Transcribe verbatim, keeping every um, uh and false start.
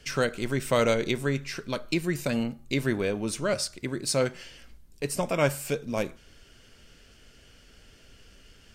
trick, every photo, every tr like everything everywhere was risk. Every so, it's not that I fit like.